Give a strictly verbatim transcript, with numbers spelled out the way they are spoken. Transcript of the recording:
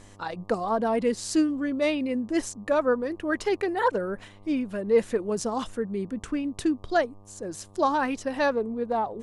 I God I'd as soon remain in this government or take another, even if it was offered me between two plates, as fly to heaven without